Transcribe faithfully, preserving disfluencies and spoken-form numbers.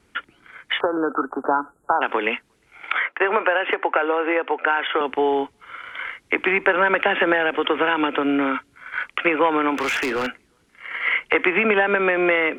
Στο ελληνοτουρκικά. Πάρα πολύ. Και έχουμε περάσει από καλώδια, από Κάσο, από... επειδή περνάμε κάθε μέρα από το δράμα των πνιγόμενων προσφύγων. Επειδή μιλάμε με, με,